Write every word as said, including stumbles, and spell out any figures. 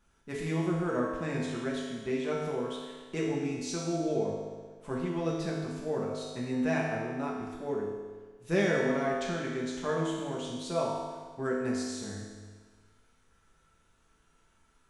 If he overheard our plans to rescue Dejah Thoris, it will mean civil war, for he will attempt to thwart us, and in that I will not be thwarted. There would I turn against Tardos Mors himself, were it necessary.